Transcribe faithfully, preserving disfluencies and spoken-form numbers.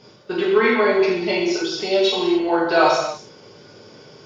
The debris ring contains substantially more dust